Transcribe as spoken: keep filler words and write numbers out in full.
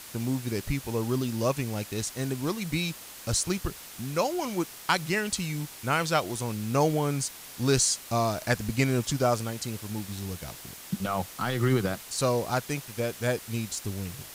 the movie that people are really loving like this, and to really be a sleeper. No one would, I guarantee you, Knives Out was on no one's list uh, at the beginning of two thousand nineteen for movies to look out for. No, I agree with that. So I think that that needs to win.